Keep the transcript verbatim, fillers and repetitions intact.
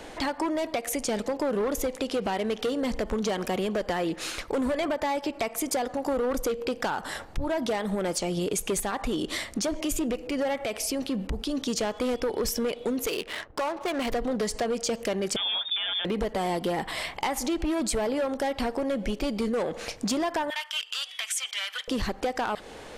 ठाकुर ने टैक्सी चालकों को रोड सेफ्टी के बारे में कई महत्वपूर्ण जानकारियां बताई। उन्होंने बताया कि टैक्सी चालकों को रोड सेफ्टी का पूरा ज्ञान होना चाहिए। इसके साथ ही जब किसी व्यक्ति द्वारा टैक्सियों की बुकिंग की जाती है तो उसमें उनसे कौन से महत्वपूर्ण दस्तावेज चेक करने चाहिए भी बताया गया। एसडीपीओ ज्वाली ओमकार ठाकुर ने बीते दिनों जिला कांगड़ा के एक टैक्सी ड्राइवर की हत्या का